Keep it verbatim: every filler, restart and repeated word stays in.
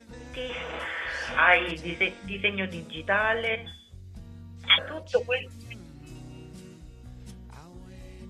hai dise- disegno digitale, tutto questo